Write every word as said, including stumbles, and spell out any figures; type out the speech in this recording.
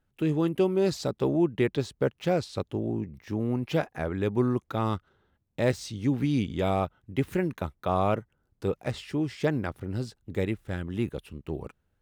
تُہۍ ؤنۍ تو مےٚ سَتووُہ ڈیٹَس پٮ۪ٹھ چھا سَتووُہ جوٗن چھا ایٚولیبٕل کانٛہہ ایس یوٗ وی یا ڈِفرنٹ کانٛہہ کار تہٕ اَسہِ چھُ شٮ۪ن نَفرَن حظ گرِ فیملی گژھُن تور۔